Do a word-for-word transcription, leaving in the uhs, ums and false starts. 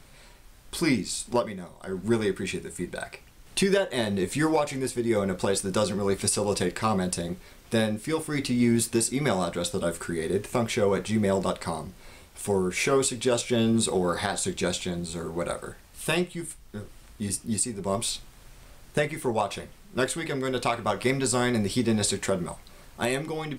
please let me know. I really appreciate the feedback. To that end, if you're watching this video in a place that doesn't really facilitate commenting, then feel free to use this email address that I've created, thunkshow at gmail dot com, for show suggestions or hat suggestions or whatever. Thank you, f you, you see the bumps? Thank you for watching. Next week I'm going to talk about game design and the hedonistic treadmill. I am going to